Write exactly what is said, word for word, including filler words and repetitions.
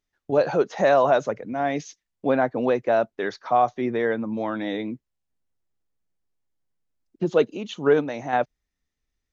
what hotel has like a nice, when I can wake up, there's coffee there in the morning. Because like each room they have